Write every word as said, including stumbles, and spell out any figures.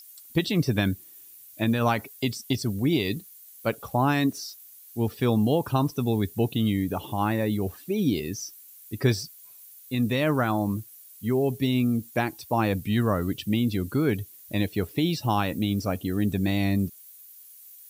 pitching to them, and they're like, it's it's weird, but clients will feel more comfortable with booking you the higher your fee is, because in their realm, you're being backed by a bureau, which means you're good. And if your fee's high, it means like you're in demand.